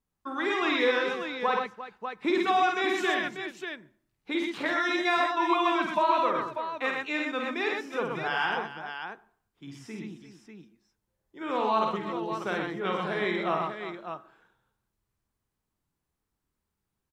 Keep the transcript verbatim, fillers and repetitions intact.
really is like, like, like he's on a mission. He's carrying out the will of his Father. And in the midst of that, he sees. You know, a lot of people will say, you know, hey, uh, hey, uh,